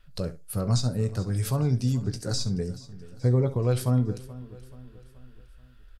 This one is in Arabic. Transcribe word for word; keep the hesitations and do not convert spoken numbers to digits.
طيب فمثلا ايه، طب الفانل دي بتتقسم لايه؟ فاجي اقول لك والله الفانل بت...